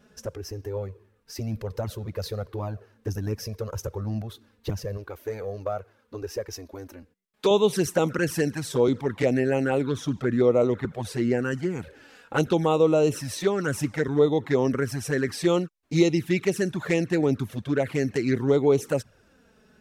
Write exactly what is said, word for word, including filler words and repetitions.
está presente hoy, sin importar su ubicación actual, desde Lexington hasta Columbus, ya sea en un café o un bar, donde sea que se encuentren. Todos están presentes hoy porque anhelan algo superior a lo que poseían ayer. Han tomado la decisión, así que ruego que honres esa elección y edifiques en tu gente o en tu futura gente, y ruego estas